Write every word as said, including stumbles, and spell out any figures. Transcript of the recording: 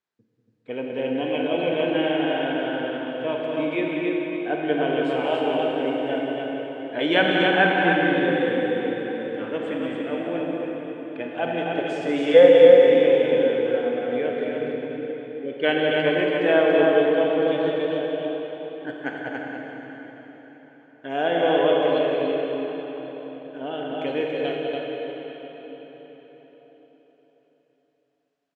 الكلام ده إنما الأول أنا رُحتها كتير قبل ما الأسعار أيام ما قبل ال تعرفي إن في الأول كان قبل التاكسيات اللي هي العربيات وكان الكاريتا والبيكات وكده كده أيوه هو الكلام ده آه الكاريتا.